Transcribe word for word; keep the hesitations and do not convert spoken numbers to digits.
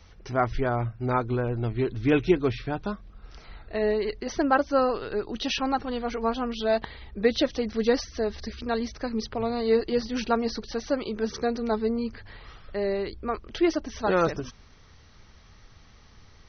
trafia nagle no, wielkiego świata? Jestem bardzo ucieszona, ponieważ uważam, że bycie w tej dwudziestce, w tych finalistkach Miss Polonia jest już dla mnie sukcesem i bez względu na wynik mam, czuję satysfakcję. Ja,